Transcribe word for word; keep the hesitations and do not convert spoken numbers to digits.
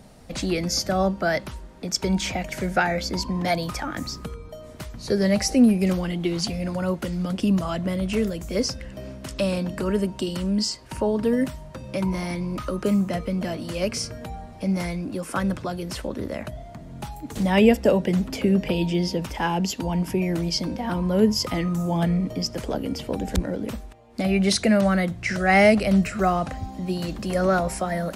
install, but it's been checked for viruses many times. So the next thing you're going to want to do is you're going to want to open Monkey Mod Manager like this, and go to the games folder, and then open Bepin dot E X, and then you'll find the plugins folder there. Now you have to open two pages of tabs, one for your recent downloads, and one is the plugins folder from earlier. Now you're just going to want to drag and drop the D L L file